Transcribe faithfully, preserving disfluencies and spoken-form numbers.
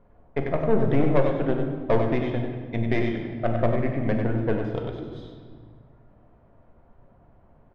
It offers day hospital, outpatient, inpatient and community mental health services.